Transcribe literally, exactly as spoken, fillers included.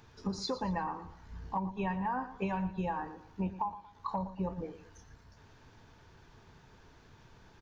au Suriname, en Guyana et en Guyane, mais pas confirmé.